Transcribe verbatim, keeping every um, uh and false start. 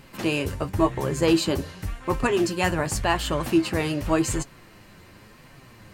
Day of Mobilization, we're putting together a special featuring voices